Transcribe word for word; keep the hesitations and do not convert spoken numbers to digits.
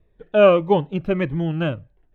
ögon, inte med munnen.